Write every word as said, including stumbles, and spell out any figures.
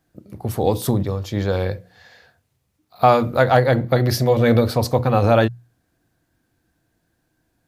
Kufu odsúdil, čiže a ak, ak, ak by si možno niekto chcel Skokana zahradiť